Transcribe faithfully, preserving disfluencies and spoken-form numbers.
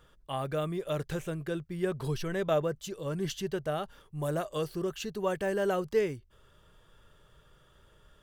आगामी अर्थसंकल्पीय घोषणेबाबतची अनिश्चितता मला असुरक्षित वाटायला लावतेय.